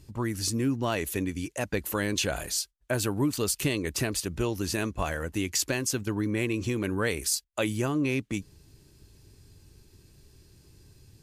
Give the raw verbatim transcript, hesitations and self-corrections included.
breathes new life into the epic franchise. As a ruthless king attempts to build his empire at the expense of the remaining human race, a young ape be-